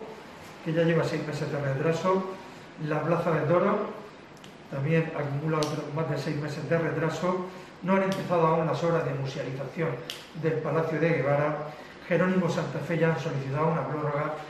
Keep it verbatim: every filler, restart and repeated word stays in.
que ya lleva seis meses de retraso. La Plaza de Toros también acumula otros más de seis meses de retraso. No han empezado aún las obras de musealización del Palacio de Guevara. Jerónimo Santa Fe ya han solicitado una prórroga